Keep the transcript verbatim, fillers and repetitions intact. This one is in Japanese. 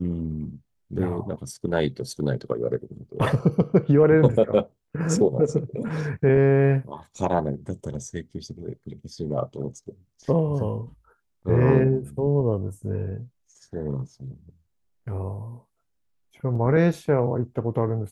うん。で、いやー、なんか少ないと少ないとか言われるので。言われるんですか？そうなんですよ。ええわからない。だったら請求してくれ、くれほしいなと思うんですけあど。あ、えうえん。そうなんですね。そうなんですよね。いやー自分マレーシアは行ったことあるんです